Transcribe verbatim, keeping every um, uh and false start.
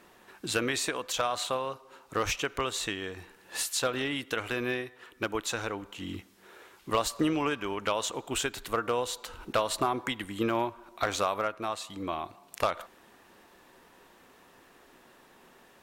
Zemi si otřásal, rozštěpil si ji, scel její trhliny, neboť se hroutí. Vlastnímu lidu dal okusit tvrdost, dal s nám pít víno, až závrat nás jímá. Tak.